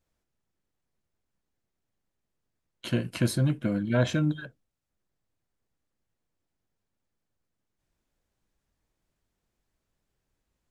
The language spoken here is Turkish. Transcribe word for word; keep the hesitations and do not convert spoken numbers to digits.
Ke- kesinlikle öyle. Ya şimdi